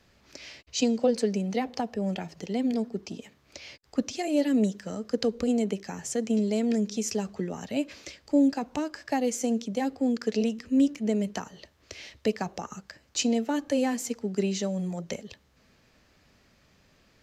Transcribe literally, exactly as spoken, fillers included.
Și în colțul din dreapta, pe un raft de lemn, o cutie. Cutia era mică, cât o pâine de casă, din lemn închis la culoare, cu un capac care se închidea cu un cârlig mic de metal. Pe capac, cineva tăiase cu grijă un model.